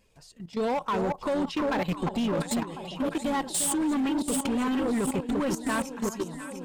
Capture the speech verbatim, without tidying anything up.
Yo hago coaching para ejecutivos, o sea, tiene que quedar sumamente claro lo que tú estás haciendo.